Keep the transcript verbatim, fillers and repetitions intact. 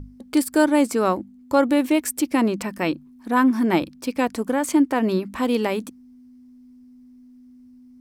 छट्टिसगड़ रायजोआव कर्वेभेक्स टिकानि थाखाय रां होनाय टिका थुग्रा सेन्टारनि फारिलाइ दिन्थि।